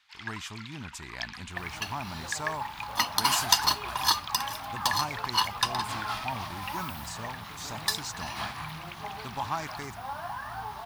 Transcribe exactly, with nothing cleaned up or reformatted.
racial unity and interracial harmony. So racists don't like it. The Baha'i Faith upholds the equality of women, so sexists don't like it. The Baha'i Faith